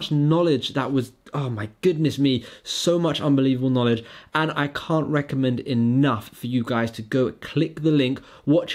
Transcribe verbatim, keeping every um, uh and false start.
knowledge that was, oh my goodness me, so much unbelievable knowledge. And I can't recommend enough for you guys to go click the link, watch